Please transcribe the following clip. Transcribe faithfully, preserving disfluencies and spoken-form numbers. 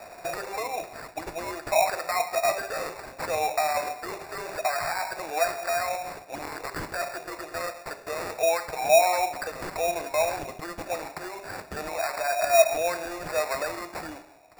Good move. We, we were talking about the other day. So, um, those things are happening right now. We expect to do the good today or tomorrow because the goal is known with three twenty-two. You know, I got uh, more news uh, related to